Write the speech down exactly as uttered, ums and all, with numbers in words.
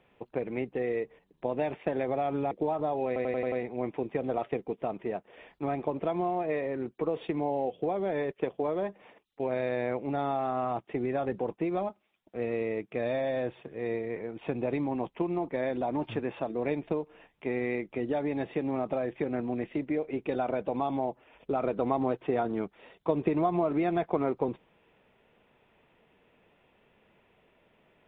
os permite poder celebrarla adecuada o en, o en función de las circunstancias. Nos encontramos el próximo jueves, este jueves, pues una actividad deportiva eh, que es eh, senderismo nocturno, que es la Noche de San Lorenzo, que, que ya viene siendo una tradición en el municipio y que la retomamos, la retomamos este año. Continuamos el viernes con el